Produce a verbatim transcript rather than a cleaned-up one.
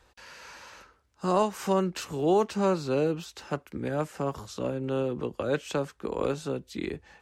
Auch von Trotha selbst hat mehrfach seine Bereitschaft geäußert, die